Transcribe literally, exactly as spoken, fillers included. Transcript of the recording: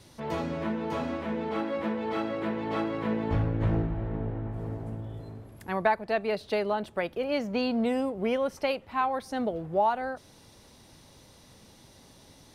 And we're back with W S J Lunch Break. It is the new real estate power symbol, water.